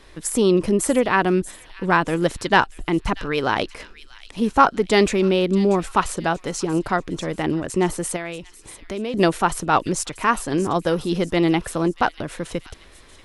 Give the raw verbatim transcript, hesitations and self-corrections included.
scene considered Adam rather lifted up and peppery-like. He thought the gentry made more fuss about this young carpenter than was necessary. They made no fuss about Mister Casson, although he had been an excellent butler for fifty